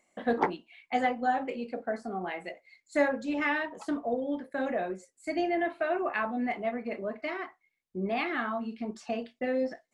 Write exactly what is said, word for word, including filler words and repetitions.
hook me, as I love that you could personalize it. So do you have some old photos sitting in a photo album that never get looked at? Now you can take those